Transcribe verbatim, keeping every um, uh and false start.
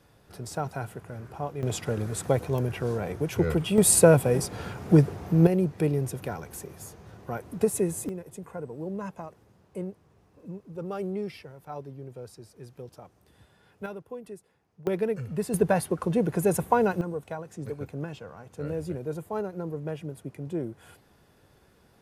In South Africa and partly in Australia, the Square Kilometre Array, which will yeah. produce surveys with many billions of galaxies. Right? This is, you know, it's incredible. We'll map out in the minutiae of how the universe is, is built up. Now the point is, we're going to. This is the best we can do because there's a finite number of galaxies that we can measure, right? And there's, you know, there's a finite number of measurements we can do.